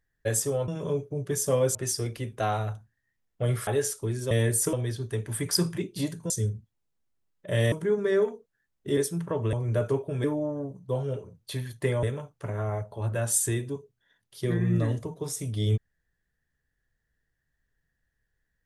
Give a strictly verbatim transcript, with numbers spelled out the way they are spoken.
Parece uma com com o pessoal, essa pessoa que tá com várias coisas é, só ao mesmo tempo. Eu fico surpreendido com assim. É, sobre o meu, eu mesmo problema. Ainda tô com o meu. Dormo, tive, tenho um problema para acordar cedo que eu não Uhum. tô conseguindo.